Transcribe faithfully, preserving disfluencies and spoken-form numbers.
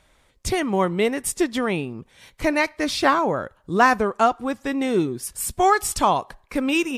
ten more minutes to dream. Connect the shower. Lather up with the news, sports talk, comedian